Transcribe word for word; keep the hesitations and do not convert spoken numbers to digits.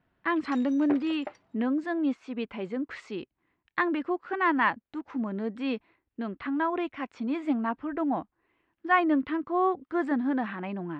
आं सानदोंमोन दि नों जोंनि सिबिथाइजों खुसि। आं बेखौ खोनाना दुखु मोनो दि नोंथांनाव रैखाथिनि जेंनाफोर दङ, जाय नोंथांखौ गोजोन होनो हानाय नङा।